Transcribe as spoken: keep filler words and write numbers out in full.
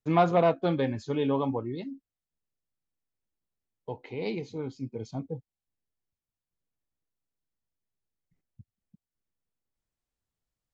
¿Es más barato en Venezuela y luego en Bolivia? Ok, eso es interesante.